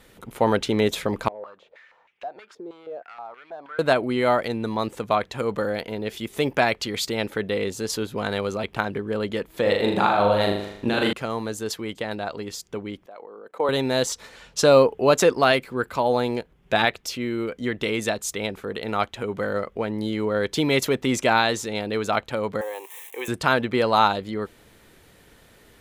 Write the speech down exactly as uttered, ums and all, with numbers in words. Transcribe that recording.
former teammates from college. That makes me uh, remember that we are in the month of October, and if you think back to your Stanford days, this was when it was like time to really get fit and dial in. Nutty Comb is this weekend, at least the week that we're recording this. So what's it like recalling back to your days at Stanford in October when you were teammates with these guys and it was October and it was a time to be alive? You were